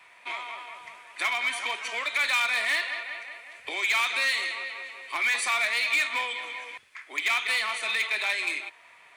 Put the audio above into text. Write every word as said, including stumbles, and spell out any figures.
जब हम इसको छोड़कर जा रहे हैं तो यादें हमेशा रहेगी, लोग वो यादें यहां से लेकर जाएंगे।